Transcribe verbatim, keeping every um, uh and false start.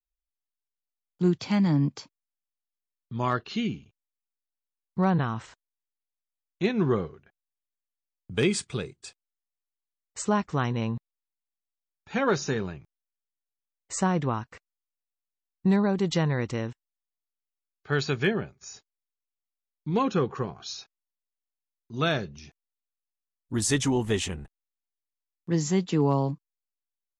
lieutenant, marquee, runoff, inroad, baseplate, slacklining, parasailing, sidewalk, neurodegenerative, perseverance, motocross, ledge, residual vision, residual,